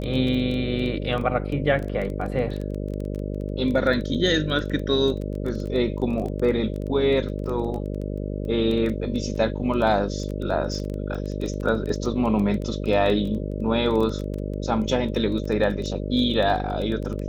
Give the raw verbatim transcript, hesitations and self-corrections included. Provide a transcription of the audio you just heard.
Y en Barranquilla, ¿qué hay para hacer? En Barranquilla es más que todo, pues, eh, como ver el puerto, eh, visitar como las, las, las estas, estos monumentos que hay nuevos. O sea, mucha gente le gusta ir al de Shakira, hay otro que